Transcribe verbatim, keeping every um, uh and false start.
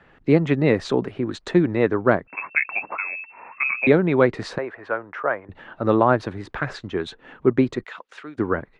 The engineer saw that he was too near the wreck. The only way to save his own train and the lives of his passengers would be to cut through the wreck.